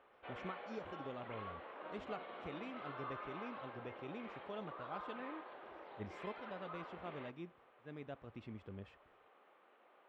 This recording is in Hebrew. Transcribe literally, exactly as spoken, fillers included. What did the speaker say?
משמע היא הכי גדולה בעולם. יש לה כלים על גבי כלים על גבי כלים שכל המטרה שלהם זה לסרוק את הדאטאבייס שלך ולהגיד זה מידע פרטי שמשתמש.